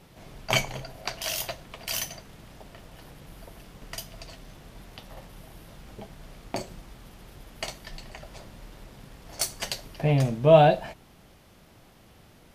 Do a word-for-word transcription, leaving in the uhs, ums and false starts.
Pain in the butt.